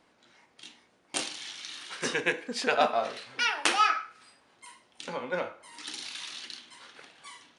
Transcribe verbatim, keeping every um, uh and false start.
Good job. Oh no.